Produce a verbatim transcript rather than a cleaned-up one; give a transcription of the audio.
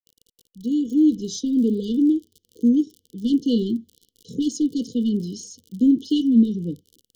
deux rue des Champs de l'Orme, cours vingt et un, trois cent quatre-vingt-dix, Dompierre-en-Morvan.